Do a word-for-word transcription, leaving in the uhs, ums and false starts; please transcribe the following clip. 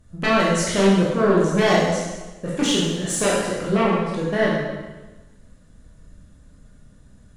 Buyers claim the hall as theirs. The fishermen assert it belongs to them.